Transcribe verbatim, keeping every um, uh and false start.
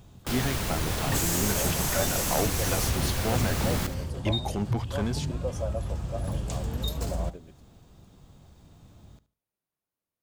direkt beim Metallventil natürlich eine kleine Auslastungsvormerkung im Grundbuch drin ist.